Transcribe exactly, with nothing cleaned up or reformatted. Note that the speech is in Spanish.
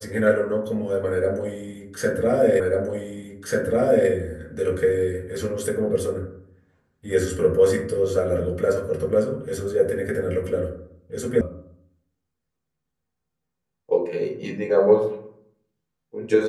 asignar uno como de manera muy centrada, de manera muy centrada de, de lo que es uno usted como persona y de sus propósitos a largo plazo, a corto plazo, eso ya tiene que tenerlo claro. Eso pienso. Ok, y digamos, yo